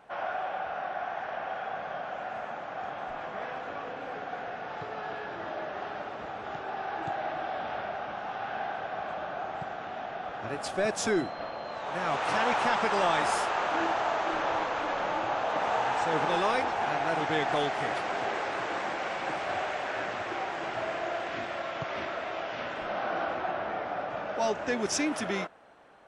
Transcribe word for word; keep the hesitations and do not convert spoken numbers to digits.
And it's fair two. Now, can he capitalise? It's over the line, and that'll be a goal kick. Well, they would seem to be